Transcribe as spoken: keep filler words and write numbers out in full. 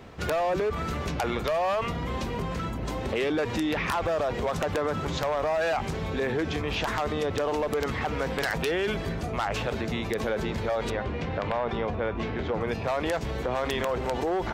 ثالث الغام هي التي حضرت وقدمت مستوى رائع لهجن الشحانية جر الله بن محمد بن عقيل مع عشر دقيقة ثلاثين ثانية ثمانية وثلاثين جزء من الثانية. تهانينا والف مبروك.